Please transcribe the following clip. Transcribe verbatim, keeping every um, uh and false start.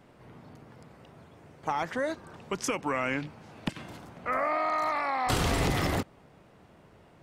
Patrick? What's up, Ryan? Ah!